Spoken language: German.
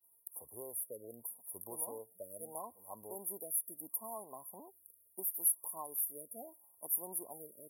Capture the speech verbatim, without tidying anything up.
Verkehrsverbund für Busse, Bahnen genau. in Hamburg. Wenn Sie das digital machen, ist es preiswerter, als wenn Sie an den L